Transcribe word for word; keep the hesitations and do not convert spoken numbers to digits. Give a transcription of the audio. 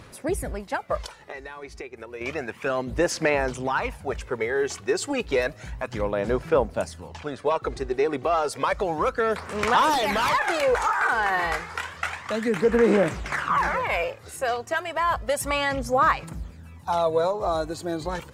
recently Jumper. And now he's taking the lead in the film This Man's Life, which premieres this weekend at the Orlando Film Festival. Please welcome to the Daily Buzz, Michael Rooker. Hi, Mike. Have you on. Thank you. Good to be here. All right. So tell me about This Man's Life. Uh, well, uh, This Man's Life